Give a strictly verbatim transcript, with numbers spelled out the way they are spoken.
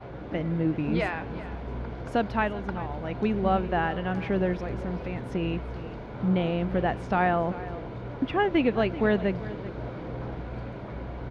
in movies. Yeah, yeah. Subtitles and all. Like, we love that, and I'm sure there's like some fancy name for that style. I'm trying to think of like where the